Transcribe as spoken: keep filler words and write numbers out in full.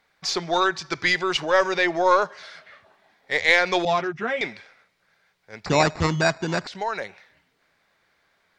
some words at the beavers wherever they were, and the water drained until I came back the next morning.